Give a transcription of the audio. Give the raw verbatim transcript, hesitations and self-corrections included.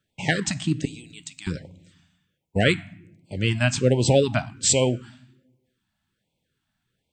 had to keep the union together, right? I mean, that's what it was all about. So